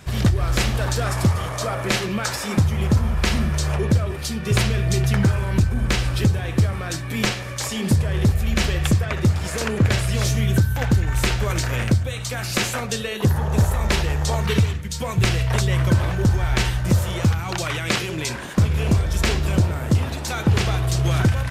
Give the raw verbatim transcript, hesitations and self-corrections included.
Si t'as just, tu as pété le maxi, tu les coups, au cas où tu décimèles, mais tu m'en en goût. Jedi, Kamal, P, Sim, Sky, les flippettes, style, et qu'ils ont l'occasion. Je suis les focos, c'est toi le vrai. Bec caché sans délai, les faux descendez-les, bandez-les, puis pendez-les, et les comme un mobile. D'ici à Hawaï, un gremlin, un gremlin jusqu'au gremlin. Tu traques le bas, tu bois.